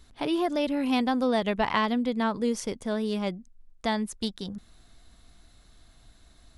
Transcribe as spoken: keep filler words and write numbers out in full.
Hetty had laid her hand on the letter, but Adam did not loose it till he had done speaking.